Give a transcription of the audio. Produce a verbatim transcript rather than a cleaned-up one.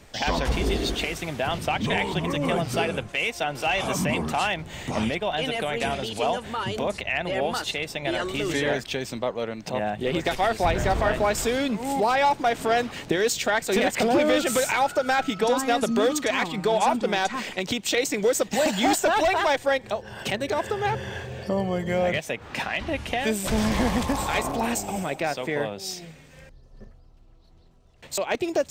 Perhaps Arteezy just chasing him down. Sakshaka actually gets a kill inside of the base on Zai at the same time, and Miguel ends up going down as well. Book and Wolves chasing an Arteezy. Fear is chasing back right on the top. Yeah, yeah, he's got Firefly. He's got Firefly soon. Fly off, my friend. There is track, so he has complete vision, but off the map he goes now. The birds could actually go off the map and keep chasing. Where's the blink? Use the blink, my friend. Oh, can they go off the map? Oh my god. I guess they kind of can. Ice Blast. Oh my god, so Fear. Close. So I think that's